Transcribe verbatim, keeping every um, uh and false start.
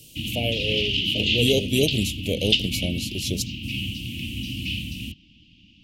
fire early. Fire well, the, op- the opening, the opening song is it's just